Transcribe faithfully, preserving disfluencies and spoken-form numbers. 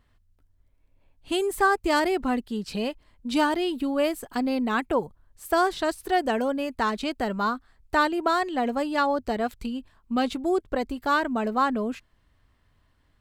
હિંસા ત્યારે ભડકી છે જ્યારે યુએસ અને નાટો સશસ્ત્ર દળોને તાજેતરમાં તાલિબાન લડવૈયાઓ તરફથી મજબૂત પ્રતિકાર મળવાનો